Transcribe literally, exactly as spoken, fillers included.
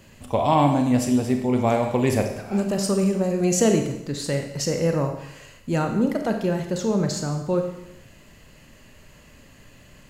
Onko aamen ja sillä sipuli vai onko lisättävää? No tässä oli hirveän hyvin selitetty se, se ero. Ja minkä takia ehkä Suomessa on poik-